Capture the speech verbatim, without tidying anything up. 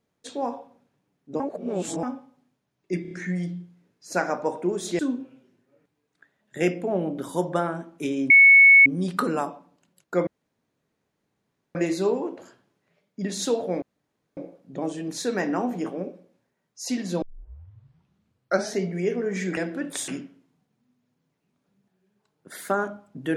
soi. Donc on soit. Et puis, ça rapporte aussi tout. Répondent Robin et Nicolas. Comme les autres, ils sauront, dans une semaine environ, s'ils ont à séduire le jury un peu de suite. Fin de